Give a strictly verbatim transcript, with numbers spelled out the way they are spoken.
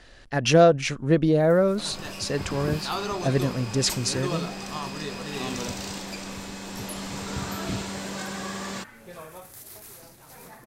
At Judge Ribeiro's, said Torres, evidently disconcerted.